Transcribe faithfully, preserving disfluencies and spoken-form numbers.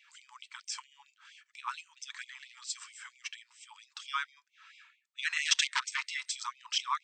wie Navigation, wie alle unsere Kanäle, die uns zur Verfügung stehen, vorantreiben. Ja, der erste ganz wichtig zusammen und stark